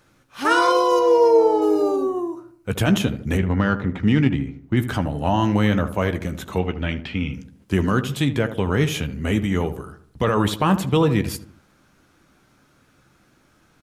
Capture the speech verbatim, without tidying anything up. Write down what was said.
How? Attention, Native American community. We've come a long way in our fight against COVID nineteen. The emergency declaration may be over, but our responsibility to